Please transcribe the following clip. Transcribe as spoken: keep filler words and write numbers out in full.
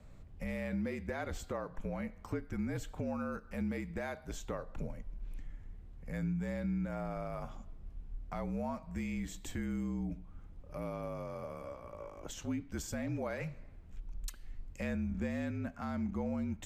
and made that a start point, clicked in this corner and made that the start point. And then uh, I want these to uh, sweep the same way. And then I'm going